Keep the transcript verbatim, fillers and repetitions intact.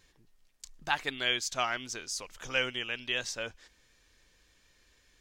back in those times, it was sort of colonial India, so